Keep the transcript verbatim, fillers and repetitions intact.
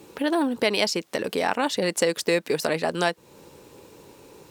pidetään pieni esittelykierros. Ja sitten se yksi tyyppi just oli sillä, että no, et,